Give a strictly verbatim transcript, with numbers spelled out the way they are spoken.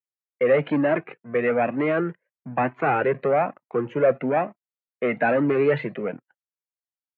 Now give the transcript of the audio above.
eraikin hark bere barnean batza aretoa, kontsulatua eta alonbegia zituen.